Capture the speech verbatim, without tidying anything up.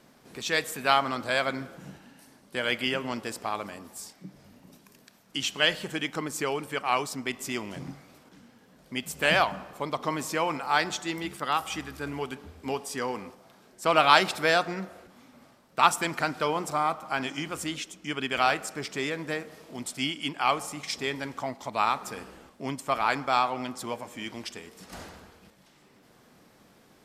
geschätzte Damen und Herren der Regierung und des Parlaments. Ich spreche für die Kommission für Außenbeziehungen. Mit der von der Kommission einstimmig verabschiedeten Motion soll erreicht werden, dass dem Kantonsrat eine Übersicht über die bereits bestehende und die in Aussicht stehenden Konkordate und Vereinbarungen zur Verfügung steht.